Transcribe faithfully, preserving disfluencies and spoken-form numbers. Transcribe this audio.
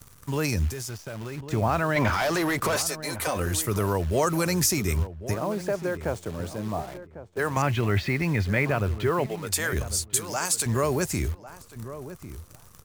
and disassembly to honoring highly requested new colors for their award-winning seating, they always have their customers in mind. Their modular seating is made out of durable materials to last and grow with you.